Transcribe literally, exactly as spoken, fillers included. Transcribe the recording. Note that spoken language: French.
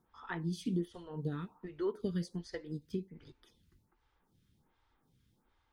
à l'issue de son mandat, eut d'autres responsabilités publiques.